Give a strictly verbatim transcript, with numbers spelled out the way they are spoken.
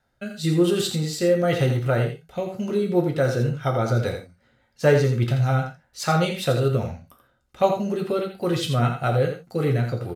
जिगुजौ स्निजिसे मायथाइनिफ्राय फावखुंग्रि बबिताजों हाबा जादों, जायजों बिथांहा सानै फिसाजो दं, फावखुंग्रिफोर करिश्मा आरो करिना कापुर।